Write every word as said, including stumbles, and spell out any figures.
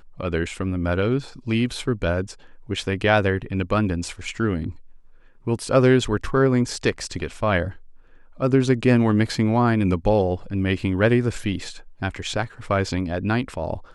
others from the meadows, leaves for beds, which they gathered in abundance for strewing, whilst others were twirling sticks to get fire. Others again were mixing wine in the bowl and making ready the feast, after sacrificing at nightfall